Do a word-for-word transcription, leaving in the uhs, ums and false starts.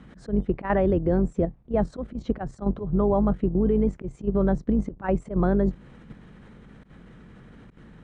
Sonificar a elegância e a sofisticação tornou-a uma figura inesquecível nas principais semanas